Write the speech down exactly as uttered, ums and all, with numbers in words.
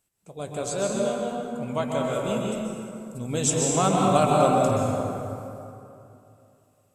De la caserna, com va cada nit, només roman l'arc d'entrar.